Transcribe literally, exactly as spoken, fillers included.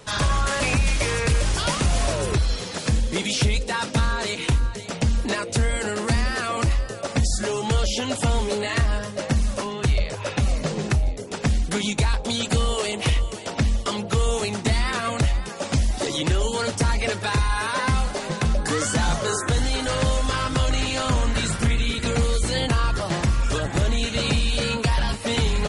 Baby, shake that body. Now turn around. Slow motion for me now. Oh yeah. Girl, you got me going. I'm going down. Yeah, you know what I'm talking about. Cause I've been spending all my money on these pretty girls and alcohol. But honey, they ain't got a thing